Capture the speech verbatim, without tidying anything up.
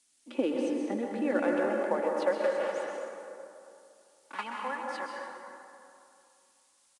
case and appear under imported surfaces. The imported surface